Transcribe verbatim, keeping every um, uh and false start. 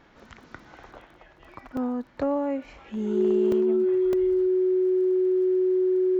крутой фильм